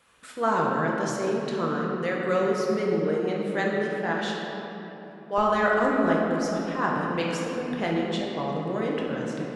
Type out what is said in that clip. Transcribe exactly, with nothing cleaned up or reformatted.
flower at the same time their grows mingling in friendly fashion, while their unlikeness of habit makes the companionship all the more interesting.